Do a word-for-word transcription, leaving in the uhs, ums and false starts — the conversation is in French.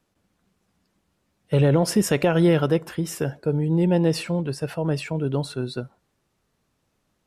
Elle a lancé sa carrière d'actrice comme une émanation de sa formation de danseuse.